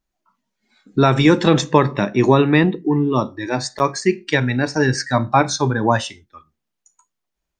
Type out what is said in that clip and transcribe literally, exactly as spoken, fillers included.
L'avió transporta igualment un lot de gas tòxic que amenaça d'escampar sobre Washington.